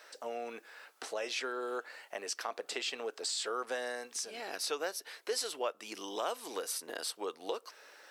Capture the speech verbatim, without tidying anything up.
own pleasure and his competition with the servants. And yeah, so that's this is what the lovelessness would look like.